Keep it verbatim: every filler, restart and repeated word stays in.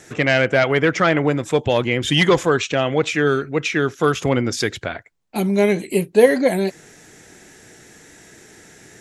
looking at it that way. They're trying to win the football game. So you go first, John. What's your what's your first one in the six pack? I'm gonna if they're gonna